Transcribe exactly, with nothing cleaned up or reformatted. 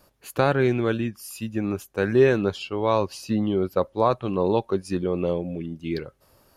Старый инвалид, сидя на столе, нашивал в синюю заплату на локоть зеленого мундира.